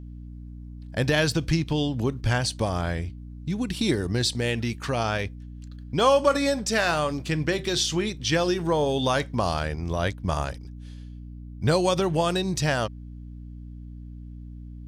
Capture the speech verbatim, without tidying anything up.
And as the people would pass by, you would hear Miss Mandy cry, "Nobody in town can bake a sweet jelly roll like mine, like mine. No other one in town."